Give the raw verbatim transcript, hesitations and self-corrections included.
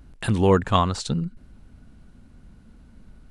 and Lord Coniston.